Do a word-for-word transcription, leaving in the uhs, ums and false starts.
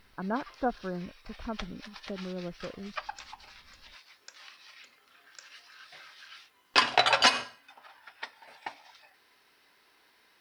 I'm not suffering for company, said Marilla shortly.